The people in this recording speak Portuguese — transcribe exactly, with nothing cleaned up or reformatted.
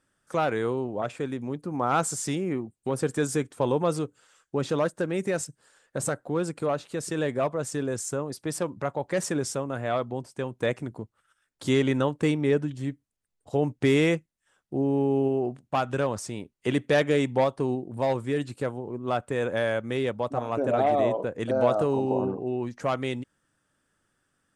Claro, eu acho ele muito massa, sim, com certeza sei o que tu falou, mas o, o Ancelotti também tem essa, essa coisa que eu acho que ia ser legal para a seleção, especial para qualquer seleção, na real, é bom tu ter um técnico que ele não tem medo de romper o padrão, assim. Ele pega e bota o Valverde, que é o later, é, meia, bota na lateral Lateral, direita, ele bota é, concordo. o, o Tchouaméni